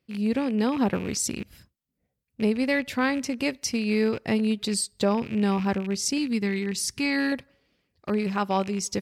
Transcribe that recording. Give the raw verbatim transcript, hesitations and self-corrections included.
you don't know how to receive. Maybe they're trying to give to you and you just don't know how to receive. Either you're scared or you have all these